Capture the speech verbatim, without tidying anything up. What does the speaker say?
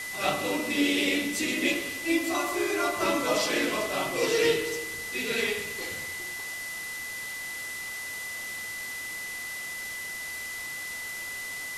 Att ordning tidigt inför fyrat engagerat engagerat direkt.